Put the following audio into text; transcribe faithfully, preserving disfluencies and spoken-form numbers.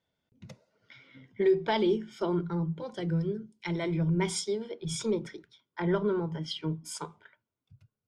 Le palais forme un pentagone à l'allure massive et symétrique, à l'ornementation simple.